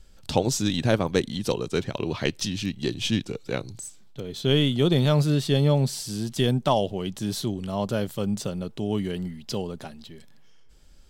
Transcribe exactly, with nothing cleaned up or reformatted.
同时以太坊被移走的这条路还继续延续着这样子。对，所以有点像是先用时间倒回之术，然后再分成了多元宇宙的感觉。